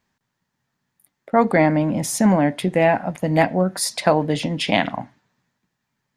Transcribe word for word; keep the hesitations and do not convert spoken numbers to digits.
Programming is similar to that of the network's television channel.